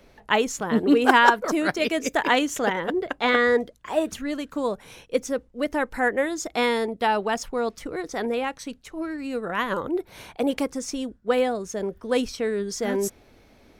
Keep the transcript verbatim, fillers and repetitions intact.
Iceland. We have two right. tickets to Iceland, and it's really cool. It's a, with our partners and uh, Westworld Tours, and they actually tour you around, and you get to see whales and glaciers and... That's-